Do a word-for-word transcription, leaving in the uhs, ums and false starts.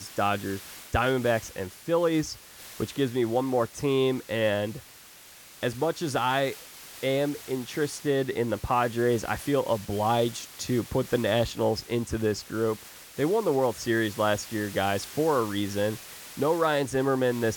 Dodgers, Diamondbacks, and Phillies, which gives me one more team. And as much as I am interested in the Padres, I feel obliged to put the Nationals into this group. They won the World Series last year, guys, for a reason. No Ryan Zimmerman this